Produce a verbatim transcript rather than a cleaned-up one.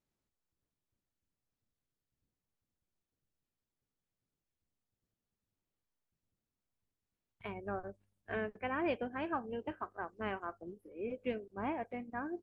À rồi, à, cái đó thì tôi thấy hầu như các hoạt động nào họ cũng sẽ truyền bá ở trên đó.